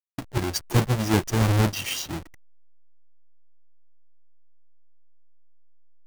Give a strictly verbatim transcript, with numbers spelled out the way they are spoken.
et le stabilisateur modifié.